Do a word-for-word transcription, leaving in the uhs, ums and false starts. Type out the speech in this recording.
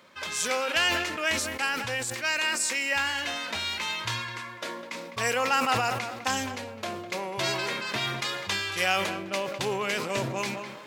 Llorando esta desgracia, pero la amaba tanto que aún no puedo comprender